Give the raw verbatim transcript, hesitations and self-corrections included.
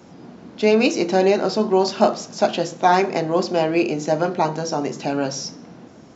Jamie's Italian also grows herbs such as thyme and rosemary in Seven planters on its terrace.